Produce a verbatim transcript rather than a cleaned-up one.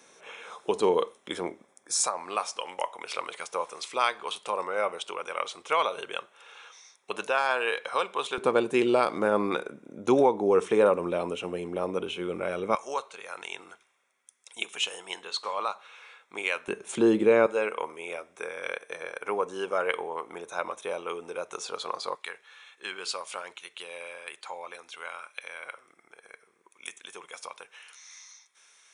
Och då liksom samlas de bakom Islamiska statens flagg och så tar de över stora delar av centrala Libyen. Och det där höll på att sluta väldigt illa, men då går flera av de länder som var inblandade tjugohundraelva återigen in, i och för sig i mindre skala, med flygräder och med eh, rådgivare och militärmateriel och underrättelser och sådana saker. U S A, Frankrike, Italien tror jag, eh, lite, lite olika stater.